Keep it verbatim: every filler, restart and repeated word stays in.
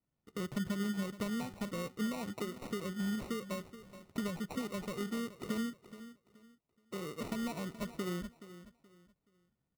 øh, kampagnen her i Danmark har været enormt god til at vise, at diversitet altså ikke kun øh, handler om at få